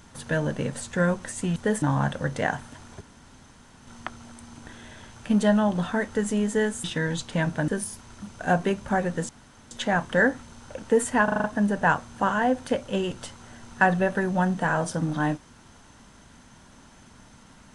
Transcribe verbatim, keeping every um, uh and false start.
possibility of stroke, seizure, nod, or death. Congenital heart diseases, seizures, tamponade. This is a big part of this chapter. This happens about five to eight out of every one thousand lives.